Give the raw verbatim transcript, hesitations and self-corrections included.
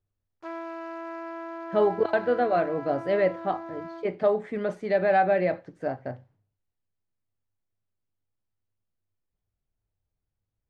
Tavuklarda da var o gaz. Evet, ha, şey, tavuk firmasıyla beraber yaptık zaten.